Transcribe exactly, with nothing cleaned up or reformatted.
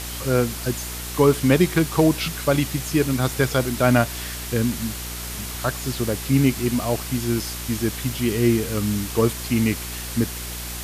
äh, als Golf Medical Coach qualifiziert und hast deshalb in deiner ähm, Praxis oder Klinik eben auch dieses, diese P G A ähm, Golfklinik mit